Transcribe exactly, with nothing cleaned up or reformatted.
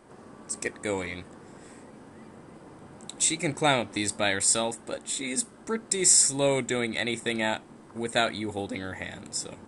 Let's get going. She can climb up these by herself, but she's pretty slow doing anything at, without you holding her hand, so...